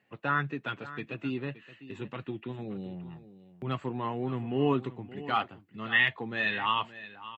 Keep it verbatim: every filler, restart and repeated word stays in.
importante, tante aspettative e soprattutto un, una Formula uno molto complicata. Non è come la